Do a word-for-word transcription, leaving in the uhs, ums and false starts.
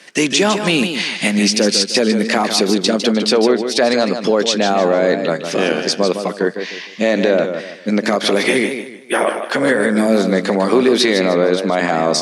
They, they jumped me. me. And he starts, starts telling the cops that we jumped him until we're standing on the porch now, right? Like, fuck yeah. this motherfucker. And, uh, and the cops are like, hey, yo, come here. And, and they come on, who lives here? And all that, it's my house.